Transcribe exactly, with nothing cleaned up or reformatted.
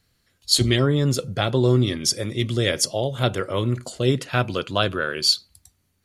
Sumerians, Babylonians, and Eblaites all had their own clay tablet libraries.